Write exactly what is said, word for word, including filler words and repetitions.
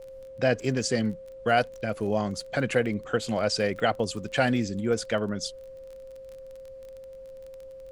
that in the same breath, Na-Fu Wang's penetrating personal essay grapples with the Chinese and U S government's